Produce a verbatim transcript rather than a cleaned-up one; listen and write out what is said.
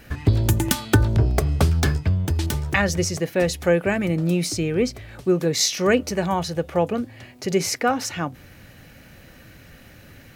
As this is the first programme in a new series, we'll go straight to the heart of the problem to discuss how